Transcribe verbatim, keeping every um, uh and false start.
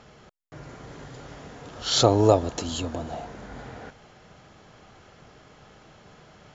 шалава ты ебаная